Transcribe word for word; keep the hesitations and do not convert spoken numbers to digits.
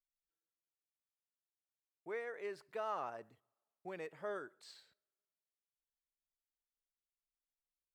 Where is God when it hurts?